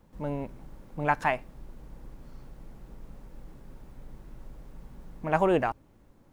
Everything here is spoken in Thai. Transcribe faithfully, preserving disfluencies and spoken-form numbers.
มึงมึงรักใครมึงรักคนอื่นเหรอ